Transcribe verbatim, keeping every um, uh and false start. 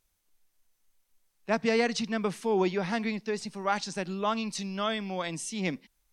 That beatitude number four, where you're hungry and thirsting for righteousness, that longing to know more and see Him.